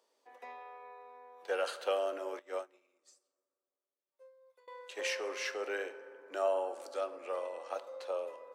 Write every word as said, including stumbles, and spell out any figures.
درختان عریانی است که شرشر ناودان را حتی